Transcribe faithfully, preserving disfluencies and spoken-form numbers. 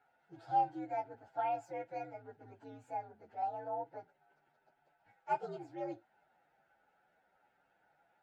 You can't do that with the Fire Serpent and with the Medusa and with the Dragon Lord, but I think it's really